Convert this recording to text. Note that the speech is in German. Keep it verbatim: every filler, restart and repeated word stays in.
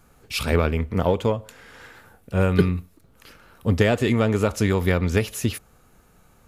Schreiberling, ein Autor. Ähm, und der hatte irgendwann gesagt, so, jo, wir haben sechzig